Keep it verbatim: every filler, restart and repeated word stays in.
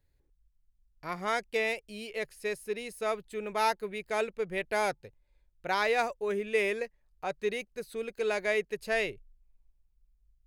अहाँकेँ ई एक्सेसरीसब चुनबाक विकल्प भेटत, प्रायः ओहि लेल अतिरिक्त शुल्क लगैत छै।